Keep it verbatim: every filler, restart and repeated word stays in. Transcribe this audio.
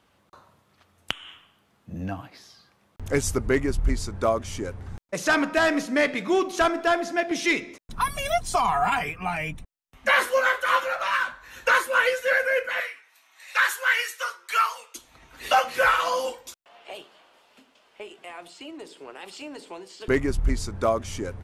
Nice. It's the biggest piece of dog shit. Sometimes it may be good, sometimes it may be shit. I mean, it's alright, like... That's what I'm talking about! That's why he's the M V P! That's why he's the GOAT! The GOAT! Hey, hey, I've seen this one, I've seen this one. This is the biggest piece of dog shit.